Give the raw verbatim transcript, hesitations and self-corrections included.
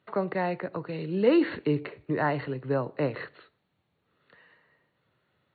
kan kijken, oké, okay, leef ik nu eigenlijk wel echt?